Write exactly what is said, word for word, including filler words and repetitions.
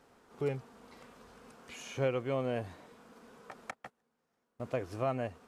byłem przerobione na tak zwane